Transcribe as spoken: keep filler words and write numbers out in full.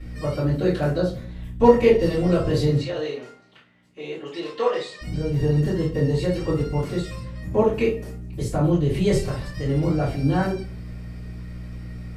Departamento de Caldas, porque tenemos la presencia de eh, los directores de las diferentes dependencias de Coldeportes, porque estamos de fiesta, tenemos la final